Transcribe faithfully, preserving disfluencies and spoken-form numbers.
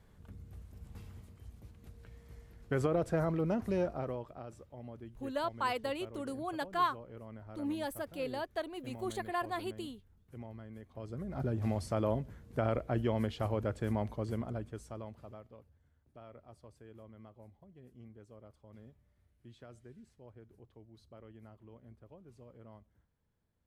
वजारत حمل و نقل عراق از آمادگی फुलं पायदळी तुडवू नका. तुम्ही असं केलं तर मी विकू शकणार नाही ती. امامین کاظمین علیهم السلام در ایام شهادت امام کاظم علیه السلام خبر داد. بر اساس اعلام مقام‌های این وزارتخانه بیش از دویست واحد اتوبوس برای نقل و انتقال زائران